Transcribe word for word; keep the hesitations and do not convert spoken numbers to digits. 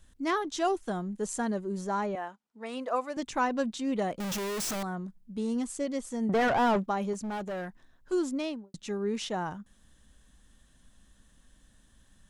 Now Jotham, the son of Uzziah, reigned over the tribe of Judah in Jerusalem, being a citizen thereof by his mother, whose name was Jerusha.